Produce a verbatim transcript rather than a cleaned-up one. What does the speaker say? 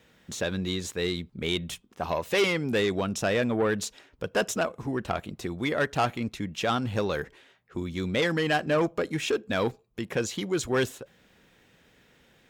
seventies, they made the Hall of Fame, they won Cy Young Awards, but that's not who we're talking to. We are talking to John Hiller, who you may or may not know, but you should know, because he was worth